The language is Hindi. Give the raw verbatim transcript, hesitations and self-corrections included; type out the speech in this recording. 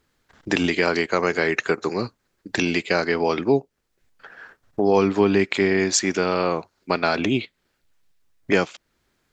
दिल्ली के आगे का मैं गाइड कर दूंगा। दिल्ली के आगे वॉल्वो। वॉल्वो लेके सीधा मनाली, या